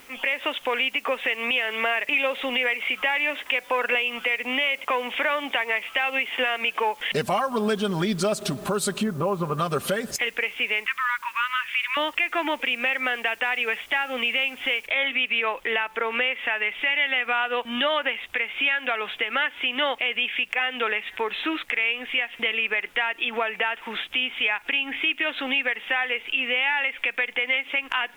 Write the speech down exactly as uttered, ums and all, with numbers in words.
presos políticos en Myanmar y los universitarios que por la internet confrontan a Estado Islámico. If our religion leads us to persecute those of another faith, el presidente Barack Obama afirmó que como primer mandatario estadounidense él vivió la promesa de ser elevado no despreciando a los demás, sino edificándoles por sus creencias de libertad, igualdad, justicia, principios universales, ideales que pertenecen a